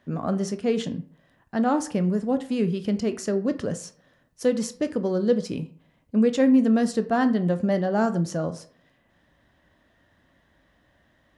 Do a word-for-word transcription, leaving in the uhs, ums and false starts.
on this occasion, and ask him with what view he can take so witless, so despicable a liberty, in which only the most abandoned of men allow themselves,